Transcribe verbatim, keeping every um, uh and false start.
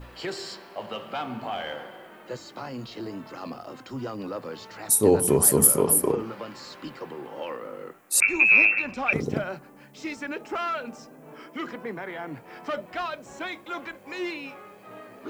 Kiss of the Vampire. The spine-chilling drama of two young lovers trapped so, in a, so, so, so, so. a world of unspeakable horror. You've hypnotized her. She's in a trance. Look at me, Marianne. For God's sake, look at me.